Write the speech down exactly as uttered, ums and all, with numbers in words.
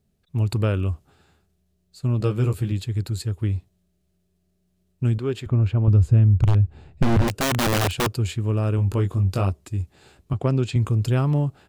Molto bello. Sono davvero felice che tu sia qui. Noi due ci conosciamo da sempre e in realtà abbiamo lasciato scivolare un po' i contatti, ma quando ci incontriamo